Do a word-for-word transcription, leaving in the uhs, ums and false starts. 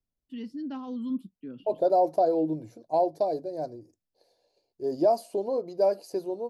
süresini daha uzun tut diyorsun. Total altı ay olduğunu düşün. altı ayda yani e, yaz sonu bir dahaki sezonun